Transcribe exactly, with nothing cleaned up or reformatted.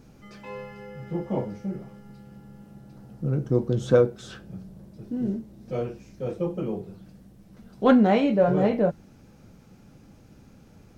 Hvor kommer du da? Det er klokken seks. Mm. Skal jeg stoppe låten? Å, nei da, nei da.